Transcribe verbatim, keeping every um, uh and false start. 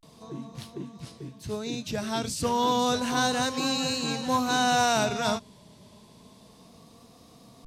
تویی که هر سال حرمی محرم